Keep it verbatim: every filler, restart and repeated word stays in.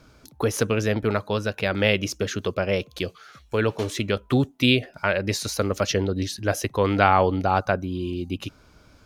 Questa per esempio è una cosa che a me è dispiaciuto parecchio, poi lo consiglio a tutti. Adesso stanno facendo la seconda ondata di, di